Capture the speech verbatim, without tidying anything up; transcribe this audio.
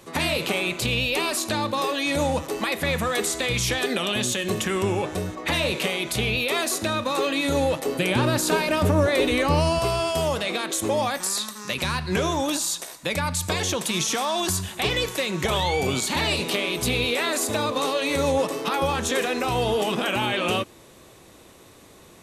Hey, K T S W, my favorite station to listen to. Hey, K T S W, the other side of radio. They got sports, they got news, they got specialty shows, anything goes. Hey, K T S W, I want you to know that I love